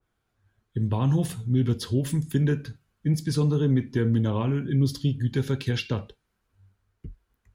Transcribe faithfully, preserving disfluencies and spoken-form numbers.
Im Bahnhof Milbertshofen findet insbesondere mit der Mineralölindustrie Güterverkehr statt.